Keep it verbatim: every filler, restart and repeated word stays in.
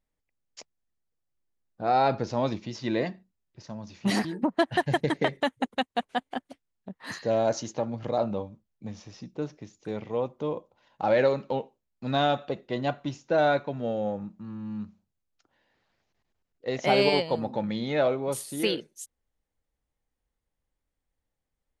Ah, empezamos difícil, ¿eh? Empezamos difícil. Está, sí está muy random. Necesitas que esté roto. A ver, un- un- una pequeña pista como... mm, ¿es algo Eh, como comida o algo así? sí,